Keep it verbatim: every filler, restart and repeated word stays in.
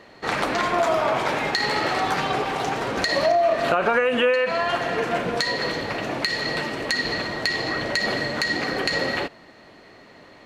高源氏。